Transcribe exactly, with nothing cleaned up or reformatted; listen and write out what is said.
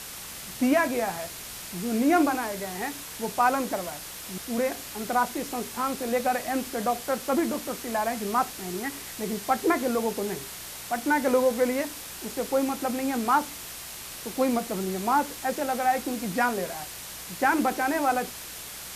दिया गया है, जो नियम बनाए गए हैं वो पालन करवाए। पूरे अंतर्राष्ट्रीय संस्थान से लेकर एम्स के डॉक्टर, सभी डॉक्टर चिल्ला रहे हैं कि मास्क पहनिए, लेकिन पटना के लोगों को नहीं। पटना के लोगों के लिए उससे कोई मतलब नहीं है, मास्क तो कोई मतलब नहीं है। मास्क ऐसे लग रहा है कि उनकी जान ले रहा है। जान बचाने वाला